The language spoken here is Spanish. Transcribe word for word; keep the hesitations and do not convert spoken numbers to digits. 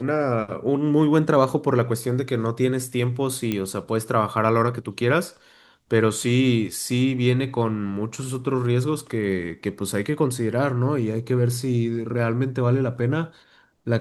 una, un muy buen trabajo por la cuestión de que no tienes tiempo, sí, o sea, puedes trabajar a la hora que tú quieras, pero sí, sí viene con muchos otros riesgos que, que pues hay que considerar, ¿no? Y hay que ver si realmente vale la pena la